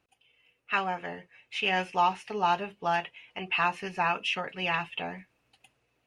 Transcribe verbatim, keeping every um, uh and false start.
However, she has lost a lot of blood and passes out shortly after.